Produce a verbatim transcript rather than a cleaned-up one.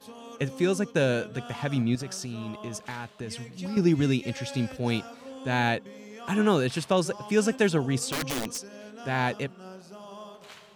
it feels like the like the heavy music scene is at this really, really interesting point that, I don't know, it just feels, feels like there's a resurgence that it